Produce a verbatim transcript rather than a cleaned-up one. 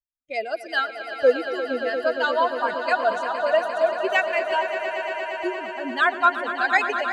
केलोच ना तरी तूं गुन्यांचो दावो फाटल्या वर्सां परस चड कित्याक लायता? तूं म्हाका नाडपाक सोदता काय कितें?